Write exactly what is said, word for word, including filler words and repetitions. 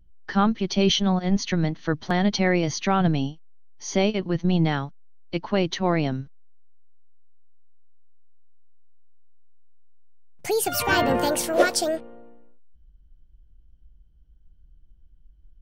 Computational Instrument for Planetary Astronomy, say it with me now, Equatorium. Please subscribe and thanks for watching.